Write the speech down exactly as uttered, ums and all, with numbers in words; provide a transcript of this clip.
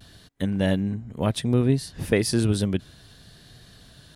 and then watching movies. Faces was in between.